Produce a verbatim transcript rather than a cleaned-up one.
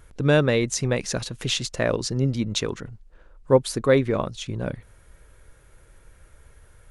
The mermaids he makes out of fishes' tails and Indian children. Robs the graveyards, you know.